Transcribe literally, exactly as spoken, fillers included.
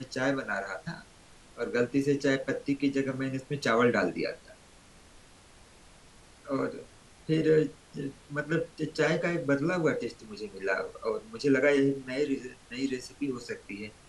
चाय बना रहा था और गलती से चाय पत्ती की जगह मैंने इसमें चावल डाल दिया था। और फिर मतलब चाय का एक बदला हुआ टेस्ट मुझे मिला और मुझे लगा ये नई नई रेसिपी हो सकती है।